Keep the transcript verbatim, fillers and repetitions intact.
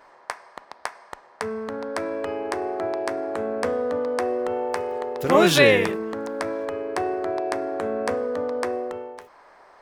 Дружи!